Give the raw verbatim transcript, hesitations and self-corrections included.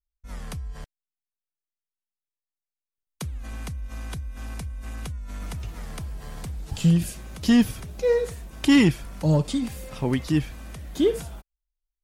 Kiff. Kiff. Kiff. Kiff. Oh, kiff. Oh oui, kiff. Kiff.